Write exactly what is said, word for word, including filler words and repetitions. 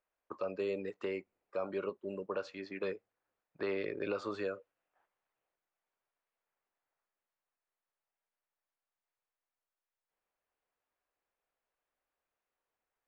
importante en este cambio rotundo, por así decir, de, de, de la sociedad.